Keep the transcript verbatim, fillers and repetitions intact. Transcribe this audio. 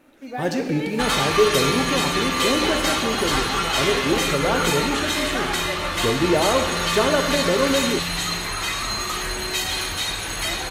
આજે પીટીના સાહેબે કહ્યું કે આપણે કેમ કસરત નહીં કરીએ અને એક કલાક રમી શકીશું. જલ્દી આવ, ચાલ આપણે દડો લઈએ.